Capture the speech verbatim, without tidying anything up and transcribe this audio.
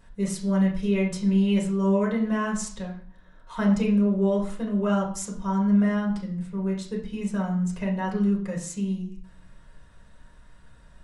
This one appeared to me as Lord and Master, hunting the wolf and whelps upon the mountain for which the Pisans can not look a see.